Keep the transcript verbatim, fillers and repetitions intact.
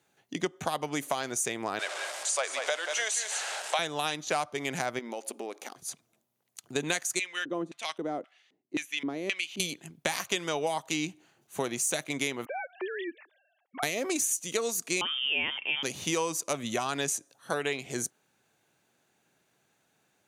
You could probably find the same line at slightly, slightly better, better juice, juice by line shopping and having multiple accounts. The next game we're going to talk about is the Miami Heat back in Milwaukee for the second game of Miami steals game on the heels of Giannis hurting his